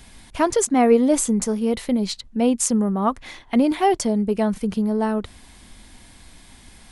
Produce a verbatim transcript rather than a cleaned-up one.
Countess Mary listened till he had finished, made some remark, and in her turn began thinking aloud.